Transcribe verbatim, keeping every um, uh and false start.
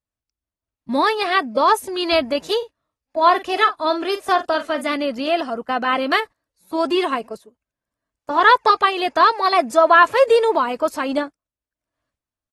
म यहाँ दस मिनेटदेखि पर्खेर अमृतसरतर्फ जाने रेलहरूका बारेमा सोधिरहेको छु, तर तपाईँले त मलाई जवाफै दिनुभएको छैन।